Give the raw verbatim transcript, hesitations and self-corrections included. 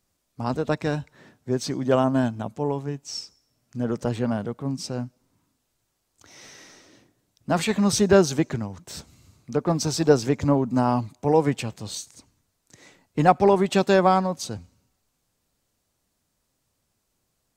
Máte také věci udělané na polovic, nedotažené do konce? Na všechno si jde zvyknout. Dokonce si jde zvyknout na polovičatost. I na polovičaté Vánoce.